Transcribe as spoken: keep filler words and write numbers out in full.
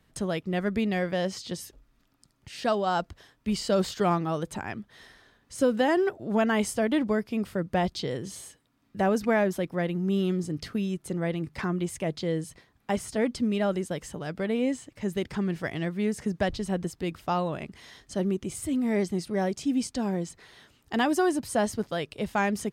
to like never be nervous, just show up, be so strong all the time. So then when I started working for Betches, that was where I was like writing memes and tweets and writing comedy sketches. I started to meet all these like celebrities because they'd come in for interviews because Betches had this big following. So I'd meet these singers and these reality T V stars. And I was always obsessed with like, if I'm su-